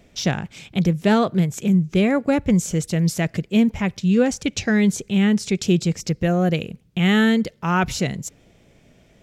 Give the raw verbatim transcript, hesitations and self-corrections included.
and developments in their weapon systems that could impact U S deterrence and strategic stability. And options.